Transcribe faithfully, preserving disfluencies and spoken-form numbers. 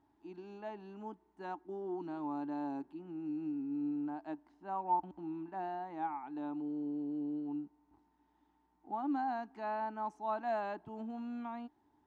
إلا المتقون ولكن أكثرهم لا يعلمون وما كان صلاتهم عند